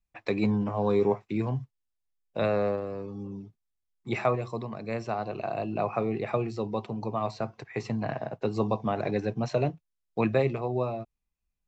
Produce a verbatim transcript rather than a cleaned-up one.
محتاجين إن هو يروح فيهم. آم، يحاول ياخدهم أجازة على الأقل، أو يحاول يحاول يظبطهم جمعة وسبت بحيث إن تتظبط مع الأجازات مثلا. والباقي اللي هو